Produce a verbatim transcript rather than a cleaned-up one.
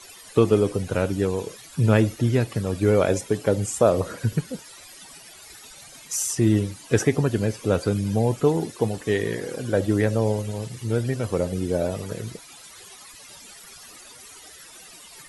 Todo lo contrario, no hay día que no llueva, estoy cansado. Sí, es que como yo me desplazo en moto, como que la lluvia no, no, no es mi mejor amiga.